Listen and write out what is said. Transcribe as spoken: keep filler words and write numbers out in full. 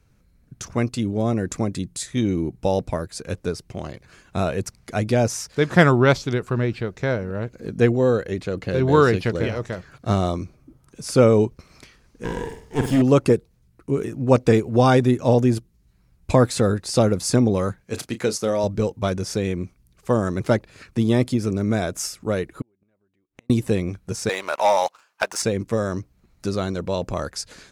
twenty-one or twenty-two ballparks at this point. Uh, it's, I guess... They've kind of wrested it from H O K, right? They were H O K, They basically. were H O K, okay. Um, so uh, if you look at what they, why the all these parks are sort of similar, it's because they're all built by the same firm. In fact, the Yankees and the Mets, right, who would never do anything the same at all, had the same firm design their ballparks.